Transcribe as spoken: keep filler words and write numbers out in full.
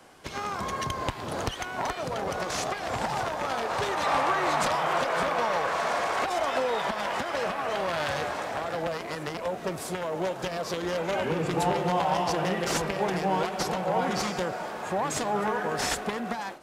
Hardaway with the spin. Hardaway beating Reeves off the dribble. What a move by Penny Hardaway. Hardaway in the open floor. Will Dazzle, yeah, a little bit between the lines and then the spin. And likes the always either crossover or spin back.